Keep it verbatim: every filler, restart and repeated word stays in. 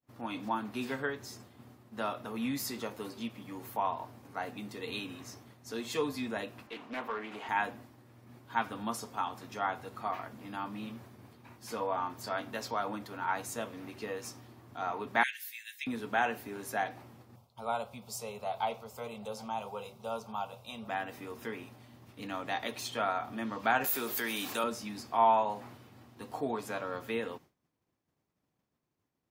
point one gigahertz, the the usage of those G P U will fall like into the eighties. So it shows you like it never really had have the muscle power to drive the card. You know what I mean? So um, so I, that's why I went to an i seven, because uh, with Battlefield, the thing is with Battlefield is that a lot of people say that Hyper thirteen doesn't matter what it does matter in Battlefield three. You know, that extra, remember Battlefield three does use all the cores that are available.